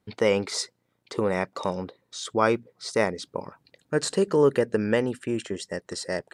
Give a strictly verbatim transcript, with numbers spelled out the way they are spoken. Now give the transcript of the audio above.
thanks to an app called Swipe Status Bar. Let's take a look at the many features that this app